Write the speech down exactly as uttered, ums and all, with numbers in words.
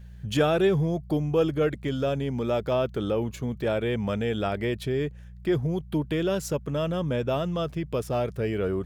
જ્યારે હું કુંભલગઢ કિલ્લાની મુલાકાત લઉં છું ત્યારે મને લાગે છે કે હું તૂટેલા સપનાના મેદાનમાંથી પસાર થઈ રહ્યો છું.